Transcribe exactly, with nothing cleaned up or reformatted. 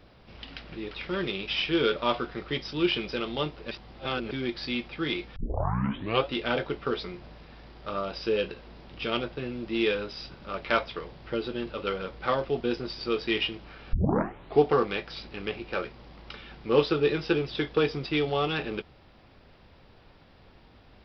The attorney should offer concrete solutions in a month and to exceed three. Not the adequate person, uh, said Jonathan Diaz uh, Castro, president of the powerful business association Coparmex in Mexicali. Most of the incidents took place in Tijuana, and the